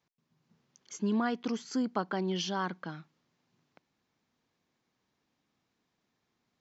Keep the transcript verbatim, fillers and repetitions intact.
Снимай трусы, пока не жарко.